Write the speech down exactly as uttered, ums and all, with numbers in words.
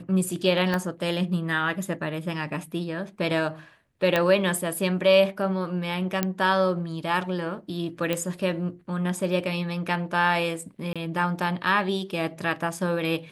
ni siquiera en los hoteles ni nada que se parecen a castillos, pero, pero bueno, o sea, siempre es como me ha encantado mirarlo y por eso es que una serie que a mí me encanta es eh, Downton Abbey, que trata sobre